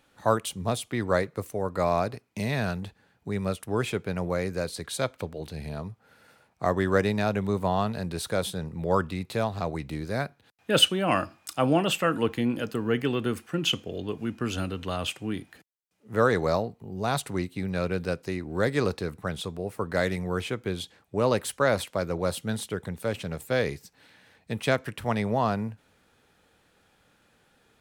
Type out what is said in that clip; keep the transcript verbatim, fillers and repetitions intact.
hearts must be right before God, and we must worship in a way that's acceptable to Him. Are we ready now to move on and discuss in more detail how we do that? Yes, we are. I want to start looking at the regulative principle that we presented last week. Very well. Last week you noted that the regulative principle for guiding worship is well expressed by the Westminster Confession of Faith. In chapter twenty-one,